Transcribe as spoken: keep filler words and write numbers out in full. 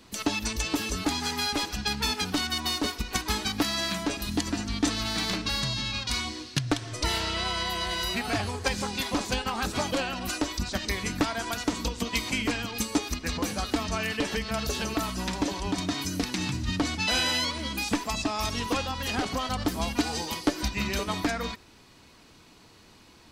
Me perguntei só que você não respondeu. Se aquele cara é mais gostoso do que eu. Depois da cama ele fica do seu lado. Ei, se passar de doida me responda por favor, que eu não quero.